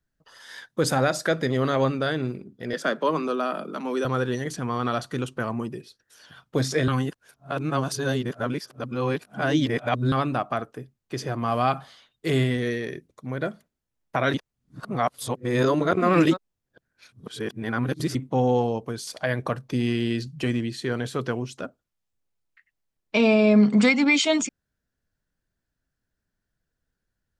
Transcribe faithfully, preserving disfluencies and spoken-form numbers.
Pues Alaska tenía una banda en, en esa época, cuando la, la movida madrileña, que se llamaban Alaska y los Pegamoides. Pues él una base de aire, aire, una banda aparte, que se llamaba, eh, ¿cómo era? Paralisa. Pues eh, en hambre, tipo, pues Ian Curtis, Joy Division, ¿eso te gusta? Eh, Joy Division, sí,